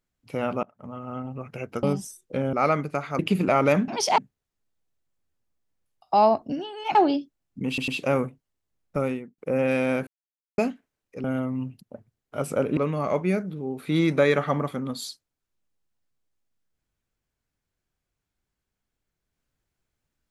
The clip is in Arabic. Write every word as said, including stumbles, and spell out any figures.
بتاع لا انا رحت حته بس آه، العلم بتاعها ليكي في الاعلام. مش قوي. اه يعني قوي. مش مش قوي. طيب آه آم، اسال إيه لونها ابيض وفي دايره حمراء في النص.